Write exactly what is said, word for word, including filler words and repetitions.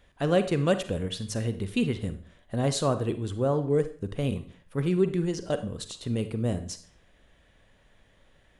I liked him much better since I had defeated him, and I saw that it was well worth the pain, for he would do his utmost to make amends.